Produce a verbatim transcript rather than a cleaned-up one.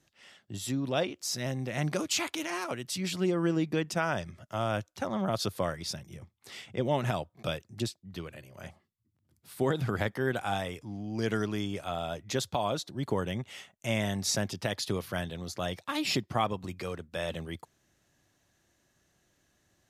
zoo lights, and and go check it out. It's usually a really good time. Uh, tell them Raw Safari sent you. It won't help, but just do it anyway. For the record, I literally uh, just paused recording and sent a text to a friend and was like, I should probably go to bed and record.